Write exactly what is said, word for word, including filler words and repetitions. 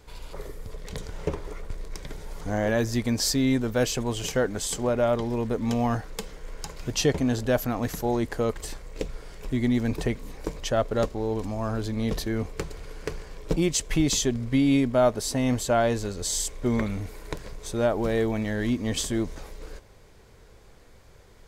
Alright, as you can see, the vegetables are starting to sweat out a little bit more. The chicken is definitely fully cooked. You can even take chop it up a little bit more as you need to. Each piece should be about the same size as a spoon, so that way when you're eating your soup,